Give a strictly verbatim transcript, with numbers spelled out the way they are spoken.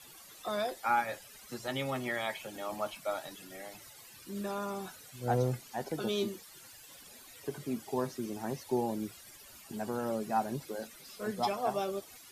Alright. Alright. Does anyone here actually know much about engineering? Nah. No. I, I, took, I a mean... Few, took a few courses in high school and never really got into it. For a job, out. I would